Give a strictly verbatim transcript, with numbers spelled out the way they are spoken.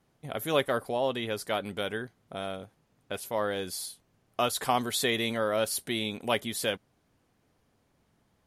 I feel like our quality has gotten better uh, as far as us conversating or us being, like you said,